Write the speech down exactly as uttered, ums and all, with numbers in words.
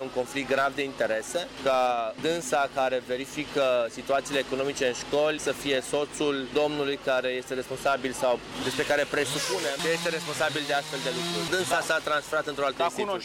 Un conflict grav de interese, ca dânsa care verifică situațiile economice în școli să fie soțul domnului care este responsabil sau despre care presupunem că este responsabil de astfel de lucruri. Dânsa s-a transferat într-o altă instituție.